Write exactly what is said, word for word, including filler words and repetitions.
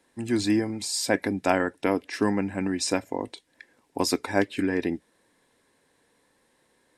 Museum's second director, Truman Henry Safford, was a calculating